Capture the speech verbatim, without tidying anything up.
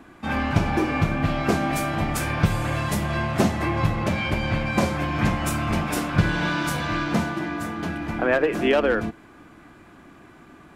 I mean, I think the other